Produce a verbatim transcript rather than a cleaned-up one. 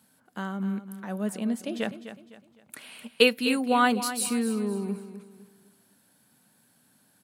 um, I was Anastasia. If you want to